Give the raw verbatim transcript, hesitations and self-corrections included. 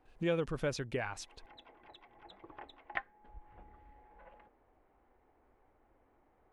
The other professor gasped.